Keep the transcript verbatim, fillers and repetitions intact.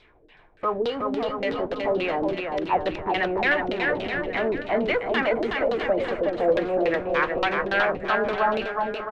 For we who make this at the podium, at the Pan American, and, and this time it's kind of like the podium, and a Catholic from the right.